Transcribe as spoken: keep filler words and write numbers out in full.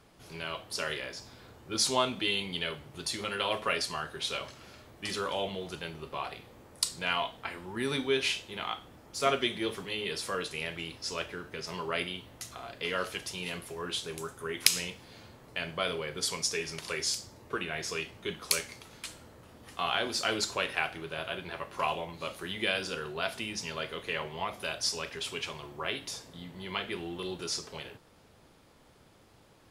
No, sorry guys. This one being, you know, the two hundred dollar price mark or so. These are all molded into the body. Now, I really wish, you know, it's not a big deal for me as far as the ambi selector because I'm a righty. Uh, A R fifteen M fours, they work great for me. And by the way, this one stays in place pretty nicely. Good click. Uh, I was I was quite happy with that. I didn't have a problem. But for you guys that are lefties and you're like, okay, I want that selector switch on the right, you, you might be a little disappointed.